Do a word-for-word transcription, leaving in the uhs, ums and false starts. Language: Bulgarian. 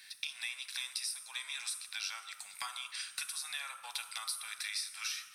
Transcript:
и нейни клиенти са големи руски държавни компании, като за нея работят над сто и трийсет души.